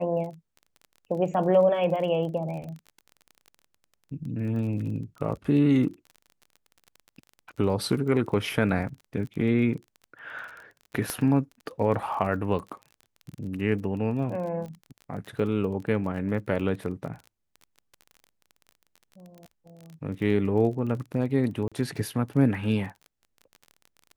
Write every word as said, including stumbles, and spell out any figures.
नहीं है, क्योंकि सब लोग ना इधर यही कह रहे हैं। हम्म, काफी फिलोसफिकल क्वेश्चन है, क्योंकि किस्मत और हार्डवर्क, ये दोनों ना हम्म। आजकल लोगों के माइंड में पहले चलता है। हम्म। क्योंकि लोगों को लगता है कि जो चीज़ किस्मत में नहीं है